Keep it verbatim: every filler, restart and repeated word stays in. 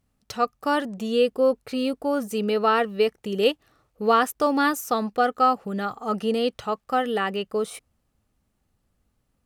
ठक्कर दिएको क्र्यूको जिम्मेवार व्यक्तिले वास्तवमा सम्पर्क हुनअघि नै ठक्कर लागेको स्वीकार गरेको थियो।